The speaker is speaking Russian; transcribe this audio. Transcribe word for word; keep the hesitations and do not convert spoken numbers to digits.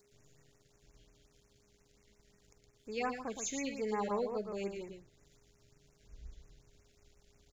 Я хочу единорога, Бэби.